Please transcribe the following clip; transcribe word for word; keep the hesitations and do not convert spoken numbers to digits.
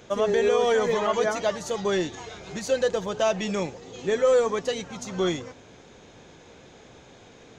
Mama belo yo vraiment botika biso boy. Biso ndete vota bino. Lelo yo botia kiti boy.